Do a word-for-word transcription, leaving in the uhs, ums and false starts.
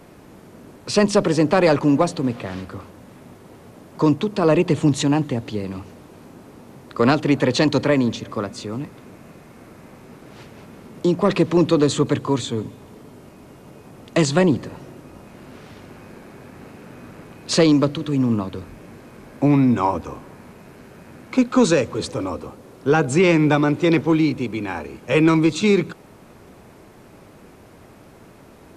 senza presentare alcun guasto meccanico, con tutta la rete funzionante a pieno, con altri trecento treni in circolazione, in qualche punto del suo percorso è svanito. Sei imbattuto in un nodo. Un nodo? Che cos'è questo nodo? L'azienda mantiene puliti i binari e non vi circola.